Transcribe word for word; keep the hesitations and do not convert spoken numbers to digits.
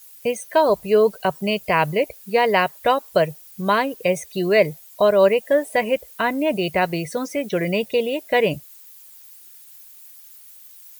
इसका उपयोग अपने टैबलेट या लैपटॉप पर माई एस क्यू एल और ओरेकल सहित अन्य डेटाबेसों से जुड़ने के लिए करें।